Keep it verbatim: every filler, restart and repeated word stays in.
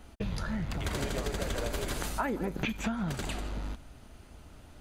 Aïe, mais putain.